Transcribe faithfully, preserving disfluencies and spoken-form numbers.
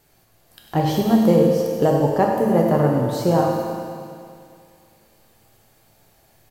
Així mateix, l'advocat té dret a renunciar